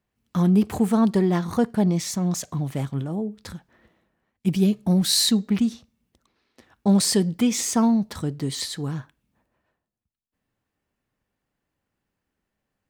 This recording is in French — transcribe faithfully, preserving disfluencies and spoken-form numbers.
en éprouvant de la reconnaissance envers l'autre, eh bien, on s'oublie, on se décentre de soi.